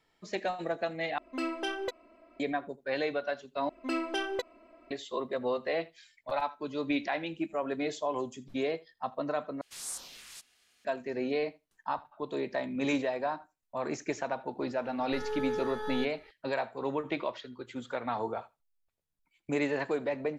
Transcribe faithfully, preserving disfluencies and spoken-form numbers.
से कम रकम में, ये मैं आपको पहले ही बता चुका हूँ, सौ रुपया बहुत है। और आपको जो भी टाइमिंग की प्रॉब्लम है सॉल्व हो चुकी है, आप पंद्रह पंद्रह निकालते रहिए, आपको तो ये टाइम मिल ही जाएगा। और इसके साथ आपको कोई ज्यादा नॉलेज की भी जरूरत नहीं है अगर आपको रोबोटिक ऑप्शन को चूज करना होगा। मेरे जैसा कोई बैक बेंच